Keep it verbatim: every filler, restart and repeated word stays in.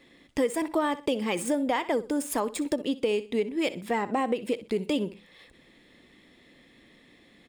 Thời gian qua, tỉnh Hải Dương đã đầu tư sáu trung tâm y tế tuyến huyện và ba bệnh viện tuyến tỉnh.